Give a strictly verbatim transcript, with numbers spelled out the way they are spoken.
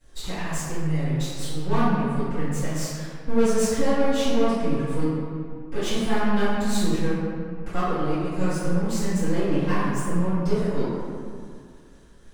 to ask in marriage this wonderful princess, who was as clever as she was beautiful, but she found none to suit her, probably because the more sense a lady has, the more difficult